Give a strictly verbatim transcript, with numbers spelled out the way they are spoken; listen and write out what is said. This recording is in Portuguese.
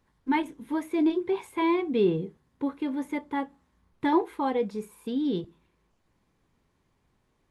Mas você nem percebe, porque você tá tão fora de si